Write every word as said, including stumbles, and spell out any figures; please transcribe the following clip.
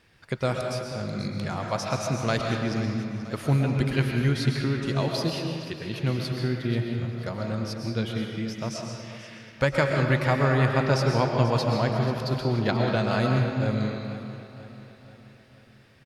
gedacht, ähm, ja, was hat es denn vielleicht mit diesem erfundenen Begriff New Security auf sich? Es geht ja nicht nur um Security, Governance, Unterschied, dies, das. Backup und Recovery, hat das überhaupt noch was mit Microsoft zu tun? Ja oder nein? Ähm,